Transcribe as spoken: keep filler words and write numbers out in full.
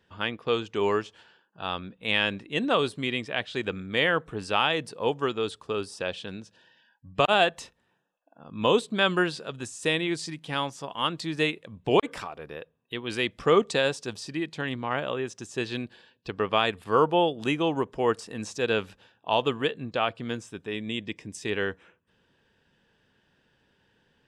behind closed doors. Um, and in those meetings, actually, the mayor presides over those closed sessions. But uh, most members of the San Diego City Council on Tuesday boycotted it. It was a protest of City Attorney Mara Elliott's decision to provide verbal legal reports instead of all the written documents that they need to consider.